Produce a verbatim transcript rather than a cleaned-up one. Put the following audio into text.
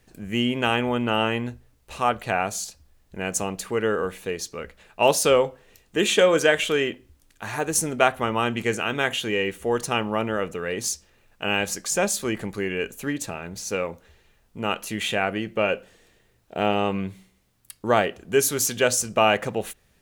the nine one nine podcast, and that's on Twitter or Facebook. Also, this show is actually, I had this in the back of my mind because I'm actually a four-time runner of the race, and I've successfully completed it three times, so not too shabby. But, um, right, this was suggested by a couple